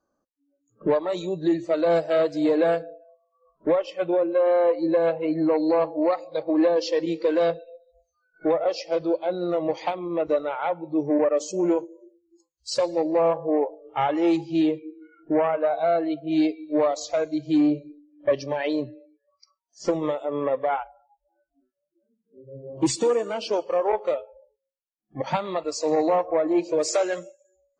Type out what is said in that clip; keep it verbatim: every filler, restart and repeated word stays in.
ومن يضلل فلا هادي له وأشهد أن لا إله إلا الله وحده لا شريك له وأشهد أن محمدا عبده ورسوله صلى الله عليه وعلى آله وأصحابه أجمعين ثم أما بعد. История нашего пророка Мухаммада саллаллаху алейхи вассалям